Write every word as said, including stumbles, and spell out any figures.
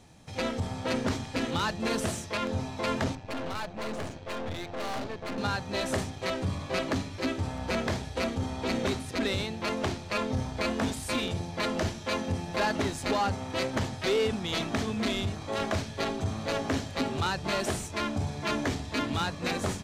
Madness, madness, we call it madness. It's plain to see, that is what they mean to me. Madness, madness.